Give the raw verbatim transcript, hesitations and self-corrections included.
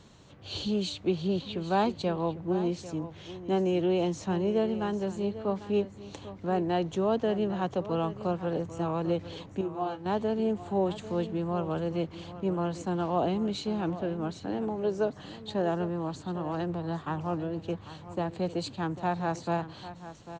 هیچ به هیچ وجه جوابگو نیستیم. نه نیروی انسانی داریم اندازه کافی و نه جا داریم، حتی برانکار و انتقال بیمار نداریم. فوج فوج بیمار وارد بیمارستان قائم میشه، همینطور بیمارستان امام رضا. شاید الان بیمارستان قائم به هر حال برای که ظرفیتش کمتر هست و